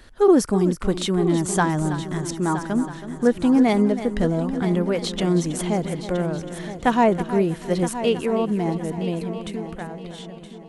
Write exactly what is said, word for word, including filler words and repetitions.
"Who is going to put you in an asylum?" asked Malcolm, lifting an end of the pillow under which Jonesy's head had burrowed, to hide the grief that his eight-year-old manhood made him too proud to show.